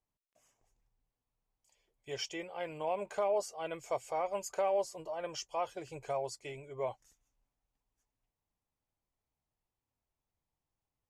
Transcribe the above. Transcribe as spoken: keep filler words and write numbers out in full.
Wir stehen einem Normenchaos, einem Verfahrenschaos und einem sprachlichen Chaos gegenüber.